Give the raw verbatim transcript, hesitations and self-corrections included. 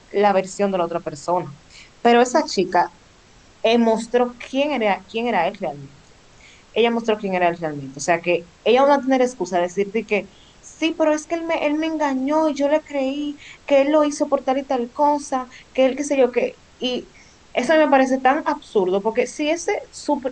la versión de la otra persona. Pero esa chica eh, mostró quién era, quién era él realmente. Ella mostró quién era él realmente. O sea que ella no va a tener excusa de decirte que sí, pero es que él me, él me engañó y yo le creí que él lo hizo por tal y tal cosa, que él qué sé yo qué. Y eso me parece tan absurdo, porque si ese, su-